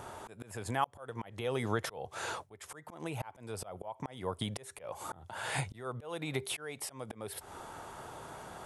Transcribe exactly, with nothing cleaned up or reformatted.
This is now part of my daily ritual, which frequently happens as I walk my Yorkie disco. Your ability to curate some of the most